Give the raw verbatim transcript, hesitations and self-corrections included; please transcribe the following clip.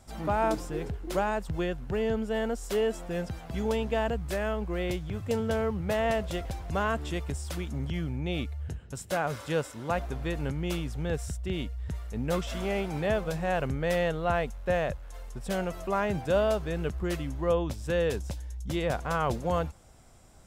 Five, six, rides with rims and assistance. You ain't gotta downgrade, you can learn magic. My chick is sweet and unique. Her style's just like the Vietnamese Mystique. And no, she ain't never had a man like that to turn a flying dove into pretty roses. Yeah, I want